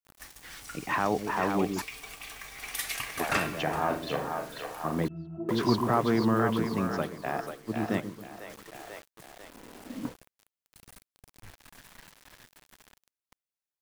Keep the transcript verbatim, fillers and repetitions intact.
Like how how would what kind of jobs or, or maybe which would probably emerge and things like that. What do you think?